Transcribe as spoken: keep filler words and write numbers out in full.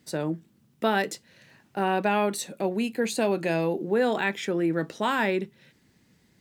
So, but uh, about a week or so ago, Will actually replied